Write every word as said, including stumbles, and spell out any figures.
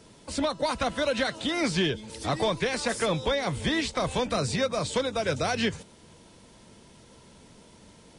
Próxima quarta-feira, dia quinze, acontece a campanha Vista Fantasia da Solidariedade